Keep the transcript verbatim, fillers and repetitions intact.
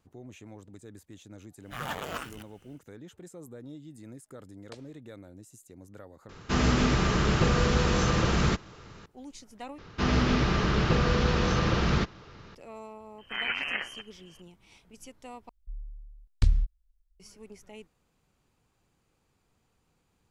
помощи может быть обеспечена жителям каждого населенного пункта лишь при создании единой скоординированной региональной системы здравоохранения. Улучшить здоровье, продолжительность их жизни. Ведь это сегодня стоит